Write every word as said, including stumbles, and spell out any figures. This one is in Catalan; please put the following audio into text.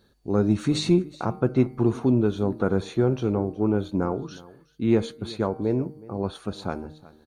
L'edifici ha patit profundes alteracions en algunes naus i especialment a les façanes.